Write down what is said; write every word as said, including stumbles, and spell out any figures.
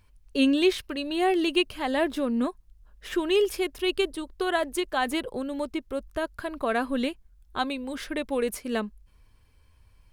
English premier লিগে খেলার জন্য সুনীল ছেত্রীকে যুক্তরাজ্যে কাজের অনুমতি প্রত্যাখ্যান করা হলে আমি মুষড়ে পড়েছিলাম।